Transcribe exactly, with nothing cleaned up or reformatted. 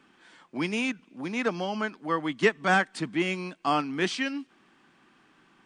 We need, we need a moment where we get back to being on mission